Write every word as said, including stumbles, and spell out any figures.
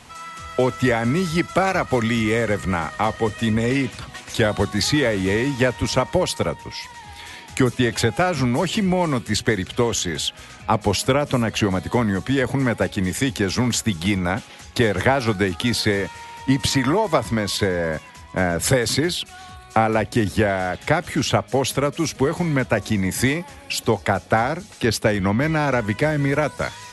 ότι ανοίγει πάρα πολύ η έρευνα από την ΕΙΠ και από τη σι άι έι για τους απόστρατους και ότι εξετάζουν όχι μόνο τις περιπτώσεις αποστράτων αξιωματικών οι οποίοι έχουν μετακινηθεί και ζουν στην Κίνα και εργάζονται εκεί σε υψηλόβαθμες ε, ε, θέσεις, αλλά και για κάποιους απόστρατους που έχουν μετακινηθεί στο Κατάρ και στα Ηνωμένα Αραβικά Εμιράτα.